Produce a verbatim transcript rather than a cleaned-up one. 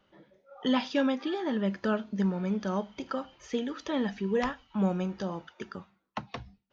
La geometría del vector de momento óptico se ilustra en la figura momento óptico.